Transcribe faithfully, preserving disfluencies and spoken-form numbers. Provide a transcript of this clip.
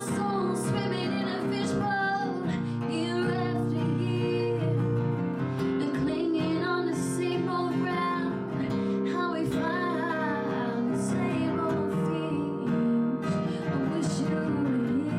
Soul swimming in a fishbowl, year after year, and clinging on the same old ground. How we find the same old things. I wish you were here.